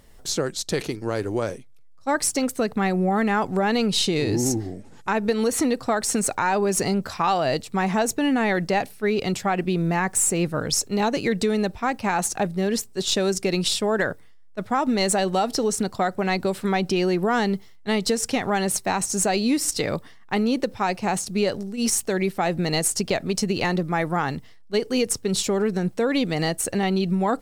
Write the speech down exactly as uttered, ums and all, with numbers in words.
starts ticking right away. Clark stinks like my worn-out running shoes. Ooh. I've been listening to Clark since I was in college. My husband and I are debt-free and try to be max savers. Now that you're doing the podcast, I've noticed the show is getting shorter. The problem is I love to listen to Clark when I go for my daily run, and I just can't run as fast as I used to. I need the podcast to be at least thirty-five minutes to get me to the end of my run. Lately, it's been shorter than thirty minutes, and I need more